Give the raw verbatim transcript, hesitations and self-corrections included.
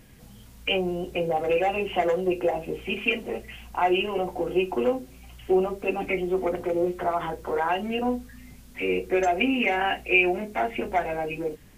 en, en la brega del salón de clases. Sí, siempre ha habido unos currículos, unos temas que se supone que debes trabajar por año, eh, pero había eh, un espacio para la libertad